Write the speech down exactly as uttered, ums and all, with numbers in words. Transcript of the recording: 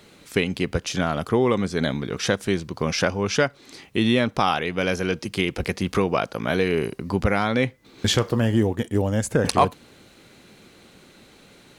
fényképet csinálnak rólam, ezért nem vagyok se Facebookon, sehol se. Így ilyen pár évvel ezelőtti képeket így próbáltam előguperálni. És attól még jól, jól néztél ki? A...